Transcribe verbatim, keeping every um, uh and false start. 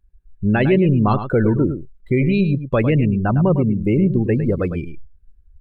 நயனின் மாக்களொடு கெழீஇப் பயனின் நம்மவின் வேந்துடை யவையே.